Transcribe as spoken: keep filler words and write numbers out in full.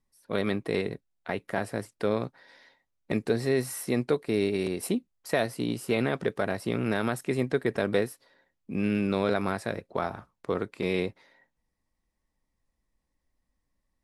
Obviamente hay casas y todo. Entonces siento que sí, o sea, sí, sí hay una preparación, nada más que siento que tal vez no la más adecuada, porque